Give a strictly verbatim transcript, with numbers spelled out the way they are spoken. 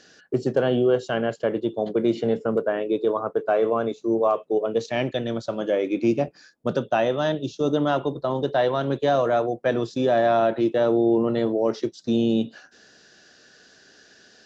इसी तरह US China strategic competition इसमें बताएंगे कि वहाँ पे ताइवान इशू आपको अंडरस्टैंड करने में समझ आएगी, ठीक है। मतलब ताइवान इशू अगर मैं आपको बताऊं कि ताइवान में क्या हो रहा है, वो पेलोसी आया, ठीक है, वो उन्होंने वॉरशिप्स की,